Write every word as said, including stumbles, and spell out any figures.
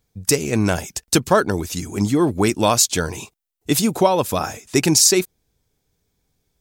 day and night, to partner with you in your weight loss journey. If you qualify, they can safely